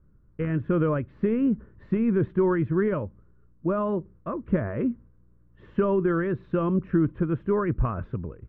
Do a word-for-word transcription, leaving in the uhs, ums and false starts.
And so they're like, see, see, the story's real. Well, okay. So there is some truth to the story, possibly.